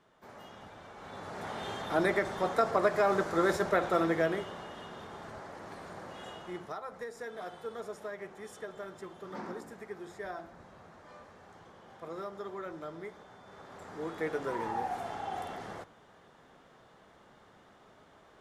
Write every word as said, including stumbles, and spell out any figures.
అనేక కొత్త పథకాలను ప్రవేశపెడతానని కానీ ఈ భారతదేశాన్ని అత్యున్నత స్థాయికి తీసుకెళ్తానని చెబుతున్న పరిస్థితికి దృష్ట్యా ప్రజలందరూ కూడా నమ్మి ఓట్లేయడం జరిగింది.